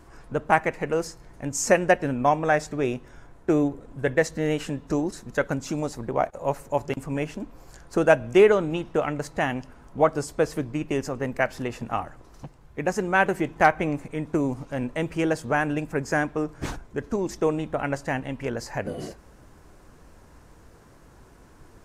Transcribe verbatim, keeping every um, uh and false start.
the packet headers and send that in a normalized way to the destination tools, which are consumers of, of, of the information, so that they don't need to understand what the specific details of the encapsulation are. It doesn't matter if you're tapping into an M P L S W A N link, for example, the tools don't need to understand M P L S headers.